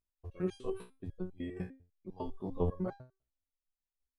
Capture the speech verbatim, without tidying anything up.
Members of the local government